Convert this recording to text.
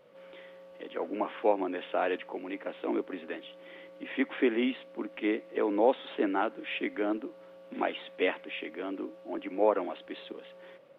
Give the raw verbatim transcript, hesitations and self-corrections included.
é, de alguma forma nessa área de comunicação, meu presidente. E fico feliz porque é o nosso Senado chegando mais perto, chegando onde moram as pessoas.